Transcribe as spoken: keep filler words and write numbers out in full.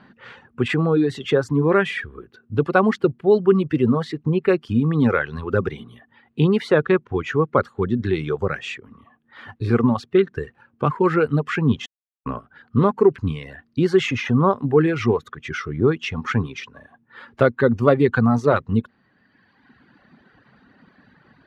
Почему ее сейчас не выращивают? Да потому что полба не переносит никакие минеральные удобрения, и не всякая почва подходит для ее выращивания. Зерно спельты похоже на пшеничное, но крупнее и защищено более жесткой чешуей, чем пшеничное. Так как два века назад никто